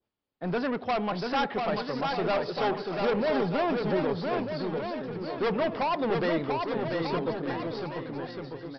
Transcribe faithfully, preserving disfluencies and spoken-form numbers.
And doesn't require much sacrifice from us. So, that, so, so we are more than willing to do those things. We have no problem obeying those simple commands.